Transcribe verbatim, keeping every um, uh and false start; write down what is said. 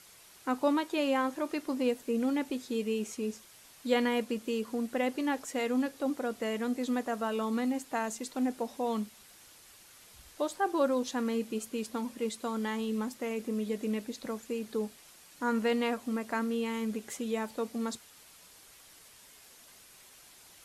Ακόμα και οι άνθρωποι που διευθύνουν επιχειρήσεις, για να επιτύχουν πρέπει να ξέρουν εκ των προτέρων τις μεταβαλλόμενες τάσεις των εποχών. Πώς θα μπορούσαμε οι πιστοί στον Χριστό να είμαστε έτοιμοι για την επιστροφή Του, αν δεν έχουμε καμία ένδειξη για αυτό που μας